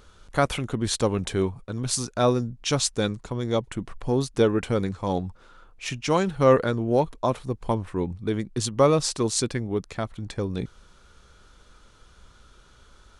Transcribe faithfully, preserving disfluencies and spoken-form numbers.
Catherine could be stubborn too, and Missus Allen just then coming up to propose their returning home. She joined her and walked out of the pump room, leaving Isabella still sitting with Captain Tilney.